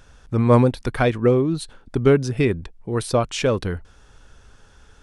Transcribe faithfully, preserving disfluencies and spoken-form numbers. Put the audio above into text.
The moment the kite rose, the birds hid or sought shelter.